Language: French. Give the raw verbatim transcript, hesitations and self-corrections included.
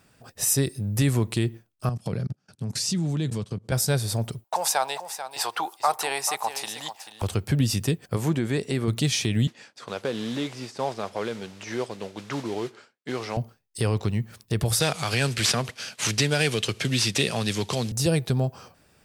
c'est d'évoquer un problème. Donc, si vous voulez que votre personnage se sente concerné, concerné et surtout et intéressé quand il lit quand il votre publicité, vous devez évoquer chez lui ce qu'on appelle l'existence d'un problème dur, donc douloureux, urgent et reconnu. Et pour ça, rien de plus simple, vous démarrez votre publicité en évoquant directement